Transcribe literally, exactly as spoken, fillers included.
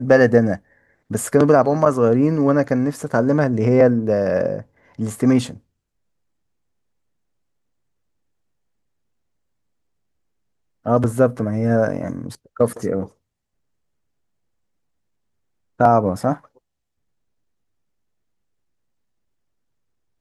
بلد انا، بس كانوا بيلعبوها هما صغيرين، وانا كان نفسي اتعلمها، اللي هي ال- الاستيميشن. اه بالظبط، ما هي يعني مش ثقافتي اوي. صعبة صح؟